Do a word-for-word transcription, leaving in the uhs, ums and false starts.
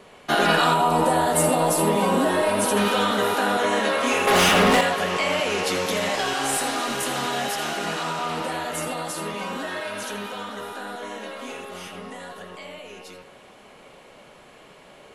All that's lost remains from the fountain of youth. Never age again. Sometimes all that's lost remains from the fountain of youth. Never age again.